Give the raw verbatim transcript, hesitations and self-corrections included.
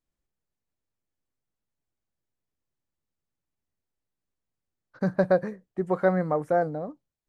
Tipo Jaime Maussan, ¿no?